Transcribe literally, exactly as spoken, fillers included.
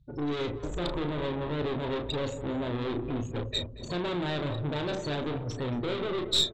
je svako novo noveri, novo čestvo, novo istok. Sa nama je danas Adil Husein Begović,